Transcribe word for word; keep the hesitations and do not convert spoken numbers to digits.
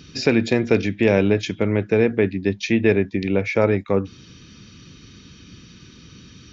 La stessa licenza G P L ci permetterebbe di decidere di rilasciare i codici